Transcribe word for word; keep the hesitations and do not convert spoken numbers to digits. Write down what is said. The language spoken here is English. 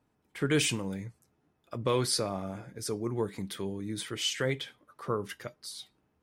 Traditionally, a bow saw is a woodworking tool used for straight or curved cuts.